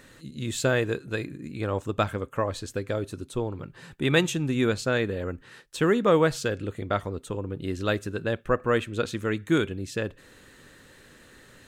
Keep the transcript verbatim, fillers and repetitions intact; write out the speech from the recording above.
You say that they, you know, off the back of a crisis, they go to the tournament. But you mentioned the U S A there, and Taribo West said, looking back on the tournament years later, that their preparation was actually very good. And he said,